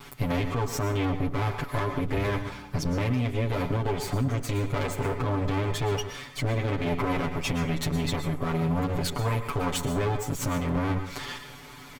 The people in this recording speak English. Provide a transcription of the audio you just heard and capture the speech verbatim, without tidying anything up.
in April. Sonia will be back, I'll be there. As many of you guys know, there's hundreds of you guys that are going down to it. It's really going to be a great opportunity to meet everybody and run this great course, the roads that Sonia ran.